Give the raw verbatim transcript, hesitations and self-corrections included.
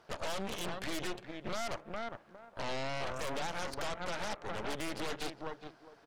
The unimpeded matter. Oh, and that has got to happen. And we need legislation.